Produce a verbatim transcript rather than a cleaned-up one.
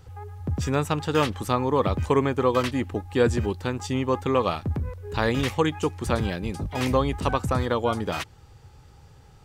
지난 삼 차전 부상으로 락커룸에 들어간 뒤 복귀하지 못한 지미 버틀러가 다행히 허리 쪽 부상이 아닌 엉덩이 타박상이라고 합니다.